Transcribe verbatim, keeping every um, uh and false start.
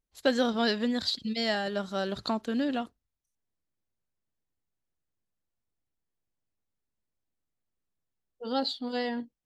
C'est-à-dire v- venir filmer euh, leur, euh, leur contenu, là. Rush, ouais.